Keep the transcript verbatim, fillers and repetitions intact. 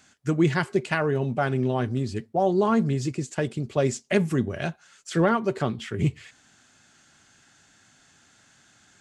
that we have to carry on banning live music while live music is taking place everywhere throughout the country.